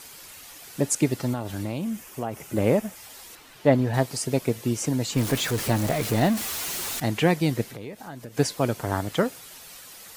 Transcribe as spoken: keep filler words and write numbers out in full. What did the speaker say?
Let's give it another name, like player. Then you have to select the Cinemachine virtual camera again and drag in the player under this follow parameter.